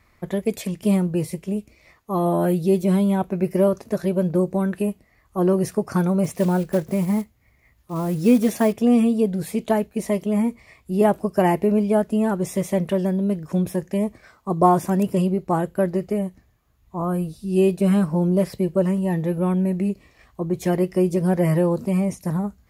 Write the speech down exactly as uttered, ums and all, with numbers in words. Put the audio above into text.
मटर के छिलके हैं बेसिकली, और ये जो है यहाँ पे बिक रहे होते तकरीबन दो पाउंड के, और लोग इसको खानों में इस्तेमाल करते हैं। और ये जो साइकिलें हैं ये दूसरी टाइप की साइकिलें हैं, ये आपको किराए पे मिल जाती हैं। आप इससे सेंट्रल लंदन में घूम सकते हैं और बासानी कहीं भी पार्क कर देते हैं। और ये जो है होमलेस पीपल हैं, ये अंडरग्राउंड में भी और बेचारे कई जगह रह रहे होते हैं इस तरह।